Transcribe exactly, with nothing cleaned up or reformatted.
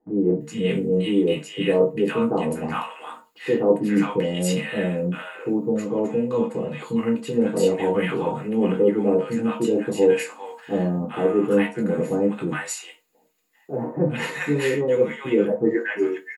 你每年也比较也增长了嘛，至少比以前嗯初中、高中那会儿青春期的会要好很多了，因为我们都知道青春期的时候，嗯孩子跟父母的关系，因为用一个词语来说就是。